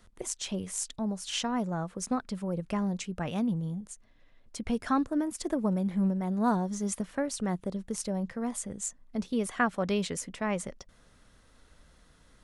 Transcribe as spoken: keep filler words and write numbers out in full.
This chaste, almost shy love was not devoid of gallantry by any means. To pay compliments to the woman whom a man loves is the first method of bestowing caresses, and he is half audacious who tries it.